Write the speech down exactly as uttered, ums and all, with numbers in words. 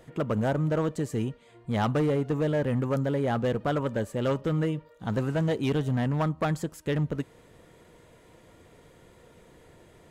ఇట్లా బంగారం ధర వచ్చేసి యాభై ఐదు వేల రెండు వందల యాభై రూపాయల వద్ద సేల్ అవుతుంది. అదేవిధంగా ఈరోజు నైన్ వన్ పాయింట్ సిక్స్ కేడింపది